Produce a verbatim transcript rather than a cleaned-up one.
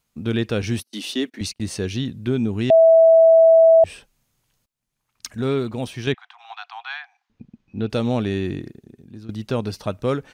de l'État justifié puisqu'il s'agit de nourrir le grand sujet que tout le monde attendait, notamment les, les auditeurs de Stratpol,